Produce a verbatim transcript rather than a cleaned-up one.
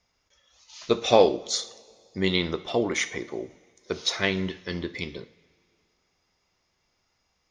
The Poles, meaning the Polish people, obtained independence.